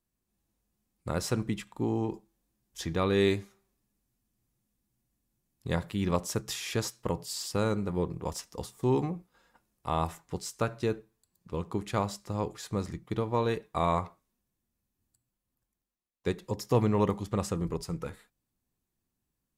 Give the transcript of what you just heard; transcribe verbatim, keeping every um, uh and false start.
Na S&Pčku přidali nějakých dvacet šest procent nebo dvacet osm procent a v podstatě velkou část toho už jsme zlikvidovali a teď od toho minulého roku jsme na sedm procent.